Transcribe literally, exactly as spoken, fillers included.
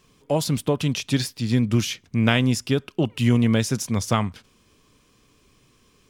осемстотин четиридесет и един души, най-ниският от юни месец насам.